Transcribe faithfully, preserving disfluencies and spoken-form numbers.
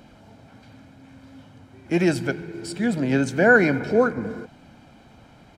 It is, excuse me, it is very important